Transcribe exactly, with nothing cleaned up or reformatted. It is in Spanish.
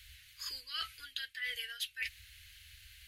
Jugó un total de dos partidos.